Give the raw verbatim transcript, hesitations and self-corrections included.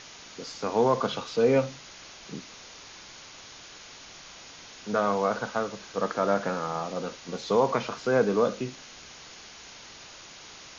بس هو كشخصية. لا، هو آخر حاجة كنت اتفرجت عليها كان على ده، بس هو كشخصية دلوقتي